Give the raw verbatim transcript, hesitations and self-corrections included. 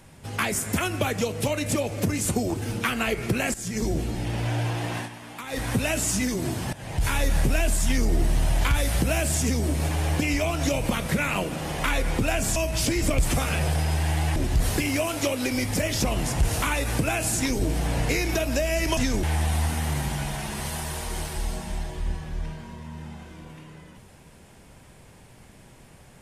I stand by the authority of priesthood and I bless you. I bless you. I bless you. I bless you. Beyond your background, I bless of Jesus Christ. Beyond your limitations, I bless you in the name of you.